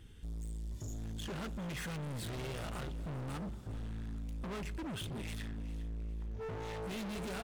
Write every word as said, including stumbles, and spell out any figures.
Sie halten mich für einen sehr alten Mann, aber ich bin es nicht. Wenige